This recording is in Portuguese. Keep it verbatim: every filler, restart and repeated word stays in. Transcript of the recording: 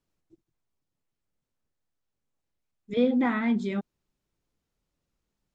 Verdade.